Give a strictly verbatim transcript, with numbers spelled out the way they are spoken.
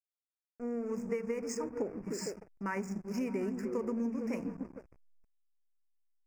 os deveres são poucos, mas direito todo mundo tem.